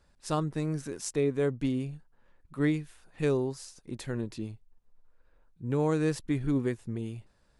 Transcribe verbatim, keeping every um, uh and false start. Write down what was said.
Some things that stay there be, grief, hills, eternity. Nor this behoveth me,